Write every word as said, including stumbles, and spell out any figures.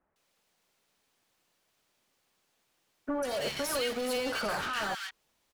对，所以我就有点可怕了。